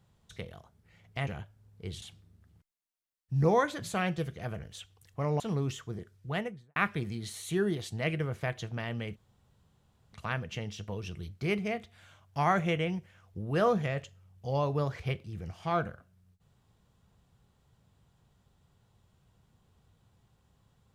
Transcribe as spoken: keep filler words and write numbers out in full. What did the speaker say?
scale. And is nor is it scientific evidence when along and loose with it when exactly these serious negative effects of man-made climate change supposedly did hit, are hitting, will hit, or will hit even harder.